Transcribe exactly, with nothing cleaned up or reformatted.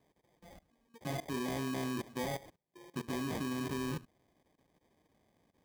After Longman's death, the Burmese Emperor